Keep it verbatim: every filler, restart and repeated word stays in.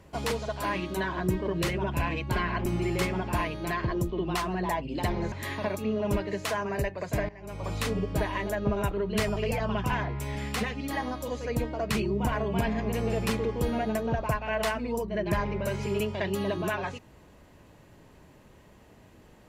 Ako sa kahit na anong problema, kahit na anong dilema, kahit na anong tumama, lagi lang nasa harapin ng magkasama. Nagpasay ng pagsubok, daanan mga problema, kaya mahal lagi lang ako sa iyong tabi. Umaraw man hanggang gabi, tutuman ng napakarami. Huwag na natin pansinin kanilang mga